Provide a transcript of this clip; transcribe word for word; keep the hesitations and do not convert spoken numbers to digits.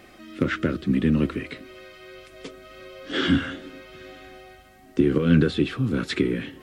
versperrte mir den Rückweg. Die wollen, dass ich vorwärts gehe.